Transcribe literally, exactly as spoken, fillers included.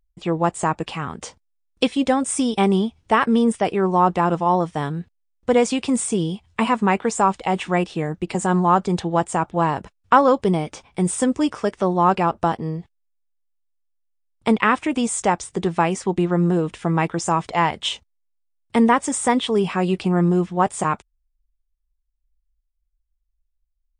your WhatsApp account. If you don't see any, that means that you're logged out of all of them. But as you can see, I have Microsoft Edge right here because I'm logged into WhatsApp Web. I'll open it and simply click the Logout button. And after these steps, the device will be removed from Microsoft Edge. And that's essentially how you can remove WhatsApp